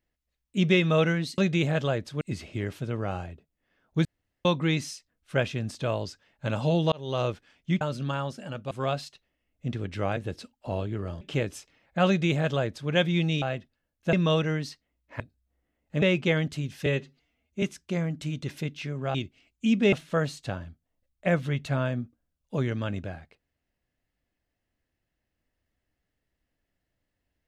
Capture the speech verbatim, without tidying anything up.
eBay Motors L E D headlights is here for the ride. With oil grease, fresh installs, and a whole lot of love, you one thousand miles and above rust into a drive that's all your own. Kits, L E D headlights, whatever you need, the Motors have. And eBay guaranteed fit. It's guaranteed to fit your ride. eBay first time, every time, or your money back.